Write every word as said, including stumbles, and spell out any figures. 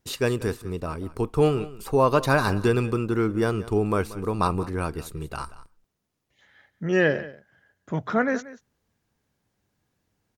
시간이 됐습니다. 이 보통 소화가 잘 안 되는 분들을 위한 도움 말씀으로 마무리를 하겠습니다. 예, 북한의